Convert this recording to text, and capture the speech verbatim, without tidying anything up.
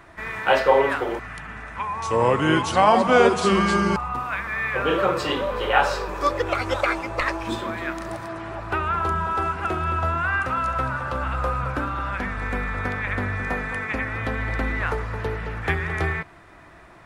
Hej Skovlund Skole. Så er det trampetid. Og velkommen til jeres studie.